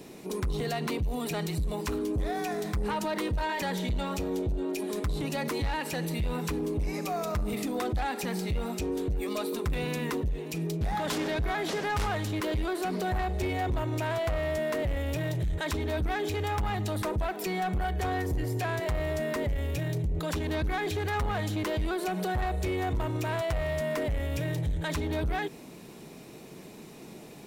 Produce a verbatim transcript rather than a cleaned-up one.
She like the booze and the smoke. Her body bad as she know. She get the access to you. If you want access to you, you must to pay. Cause she the grind, she the wine, she the use up to happy and mama. And she the grind, she the wine to support your brother and sister. Cause she the grind, she the wine, she the use up to happy and mama. And she the grind.